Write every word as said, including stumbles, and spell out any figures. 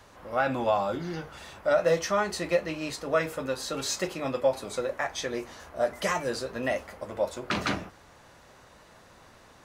remoulage. Uh, they're trying to get the yeast away from the sort of sticking on the bottle, so that it actually uh, gathers at the neck of the bottle.